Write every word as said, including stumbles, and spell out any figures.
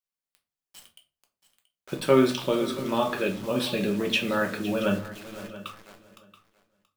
Coteau's clothes were marketed mostly to rich American women.